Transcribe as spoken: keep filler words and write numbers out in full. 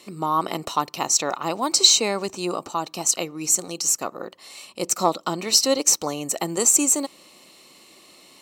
mom and podcaster, I want to share with you a podcast I recently discovered. It's called Understood Explains, and this season